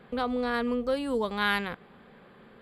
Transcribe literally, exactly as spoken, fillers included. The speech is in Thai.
ทำงานมึงก็อยู่กับงานอ่ะ